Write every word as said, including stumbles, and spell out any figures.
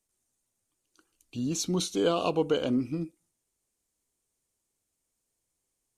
Dies musste er aber beenden.